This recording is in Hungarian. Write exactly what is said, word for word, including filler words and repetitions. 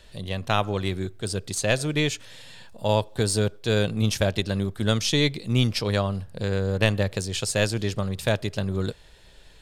egy ilyen távol lévők közötti szerződés, a között nincs feltétlenül különbség, nincs olyan rendelkezés a szerződésben, amit feltétlenül